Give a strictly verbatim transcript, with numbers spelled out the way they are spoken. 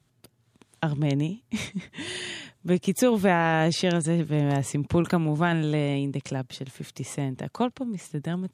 ארמני. בקיצור, והשיר הזה, והסימפול כמובן ל-In the Club של חמישים סנט. הכל פה מסתדר